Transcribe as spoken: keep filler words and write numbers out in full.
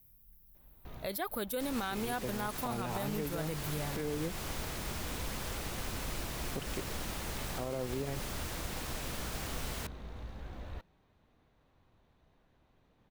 Eja kwadwo ne maami abena kon haben do de bia. Porque ahora viene